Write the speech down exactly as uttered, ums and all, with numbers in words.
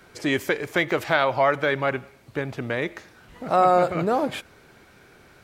Do you th- think of how hard they might have been to make? Uh, no,